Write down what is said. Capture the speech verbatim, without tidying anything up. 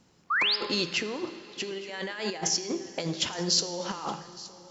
Goh Ee Choo, Juliana Yasin and Chan Soh Ha.